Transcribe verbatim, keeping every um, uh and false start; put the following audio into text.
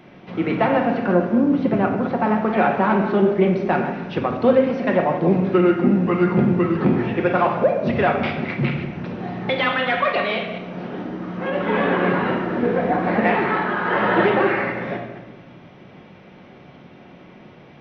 I metalla facevano un se per la ursa per la cocia tanzon flimstam. Se ma tolle che si cadeva tumbele cumbele cumbele cumbele. E però si chiama. E già ma cosa ne?